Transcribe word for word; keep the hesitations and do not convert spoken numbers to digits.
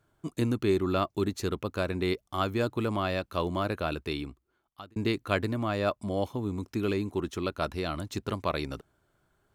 എന്നു പേരുള്ള ഒരു ചെറുപ്പക്കാരന്റെ അവ്യാകുലമായ കൗമാരകാലത്തെയും അതിന്റെ കഠിനമായ മോഹവിമുക്തികളെയും കുറിച്ചുള്ള കഥയാണ് ചിത്രം പറയുന്നത്.